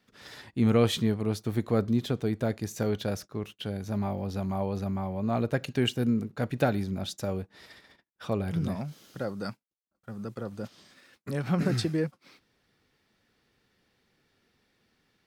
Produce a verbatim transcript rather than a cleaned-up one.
im rośnie po prostu wykładniczo, to i tak jest cały czas, kurczę, za mało, za mało, za mało. No ale taki to już ten kapitalizm nasz cały cholerny. No, prawda, prawda, prawda. Ja mam na ciebie